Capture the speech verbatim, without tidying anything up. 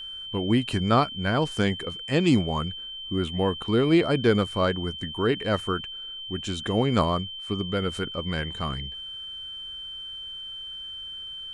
But we cannot now think of anyone who is more clearly identified with the great effort which is going on for the benefit of mankind.